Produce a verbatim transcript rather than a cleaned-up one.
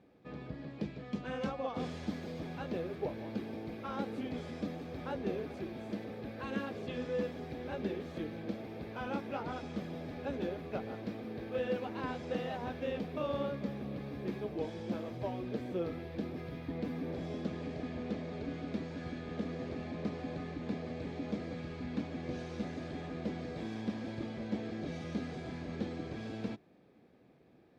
And I walk, I never walk, I choose, I never choose, and I shoot, I never shoot, and I fly, I never fly. Well, we're out there having fun in the warm California sun.